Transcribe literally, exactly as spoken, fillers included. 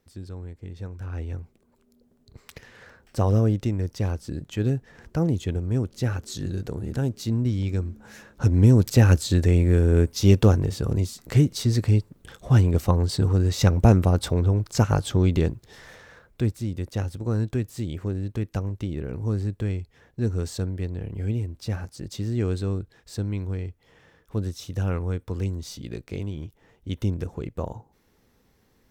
之中也可以像他一样找到一定的价值。觉得当你觉得没有价值的东西，当你经历一个很没有价值的一个阶段的时候，你可以其实可以换一个方式，或者想办法从中榨出一点对自己的价值，不管是对自己，或者是对当地的人，或者是对任何身边的人有一点价值。其实有的时候生命会或者其他人会不吝惜的给你一定的回报。